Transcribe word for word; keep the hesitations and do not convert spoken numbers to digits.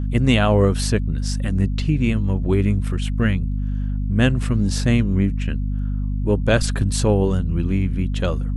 In the hour of sickness and the tedium of waiting for spring, men from the same region will best console and relieve each other.